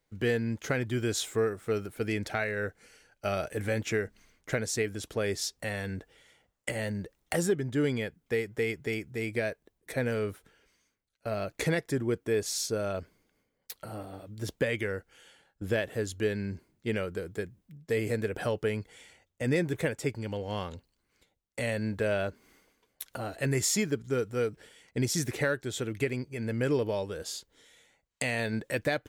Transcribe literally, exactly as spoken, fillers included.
been trying to do this for for the, for the entire uh, adventure, trying to save this place, and and as they've been doing it, they they they, they got kind of uh, connected with this uh, uh, this beggar that has been, you know, that that they ended up helping, and they ended up kind of taking him along, and uh, uh, and they see the, the the and he sees the characters sort of getting in the middle of all this, and at that